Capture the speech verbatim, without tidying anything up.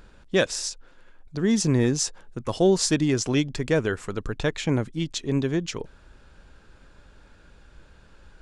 Yes. The reason is that the whole city is leagued together for the protection of each individual.